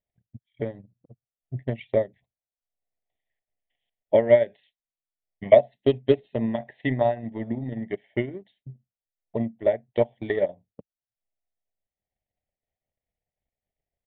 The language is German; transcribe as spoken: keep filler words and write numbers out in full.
Schön. Okay, stark. Alright. Was wird bis zum maximalen Volumen gefüllt und bleibt doch leer?